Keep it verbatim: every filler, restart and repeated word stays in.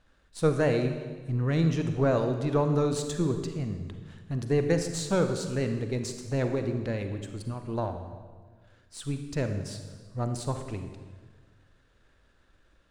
So they, in ranged well, did on those two attend, and their best service lend against their wedding day, which was not long. Sweet Thames, run softly.